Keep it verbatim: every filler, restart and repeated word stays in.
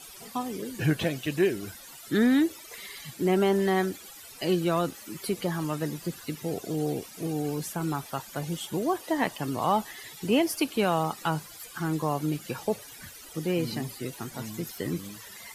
Oj. Hur tänker du? Mm. Nej men eh, jag tycker han var väldigt duktig på att, att sammanfatta hur svårt det här kan vara. Dels tycker jag att han gav mycket hopp och det mm. känns ju fantastiskt mm. fint.